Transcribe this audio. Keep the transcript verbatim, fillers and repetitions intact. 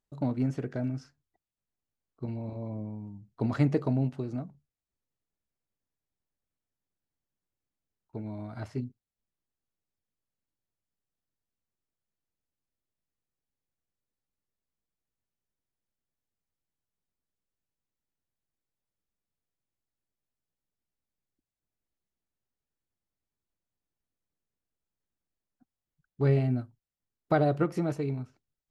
como bien cercanos, como, como gente común, pues, ¿no? Como así. Bueno, para la próxima seguimos.